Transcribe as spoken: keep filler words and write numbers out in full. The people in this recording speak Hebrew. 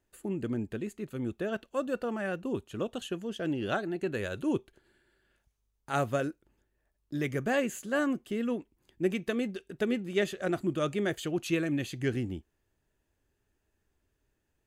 פונדמנטליסטית ומיותרת עוד יותר מהיהדות, שלא תחשבו שאני רק נגד היהדות. אבל לגבי האסלאם, כאילו, נגיד, תמיד, תמיד יש, אנחנו דואגים מהאפשרות שיהיה להם נשק גרעיני.